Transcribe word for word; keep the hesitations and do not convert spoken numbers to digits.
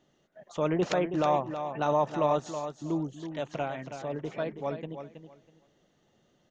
Solidified law, lava flows loose, tephra, and solidified volcanic